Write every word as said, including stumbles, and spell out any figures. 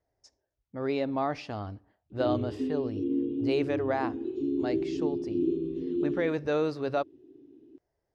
Maria Marchand, Velma Philly, David Rapp, Mike Schulte. We pray with those with up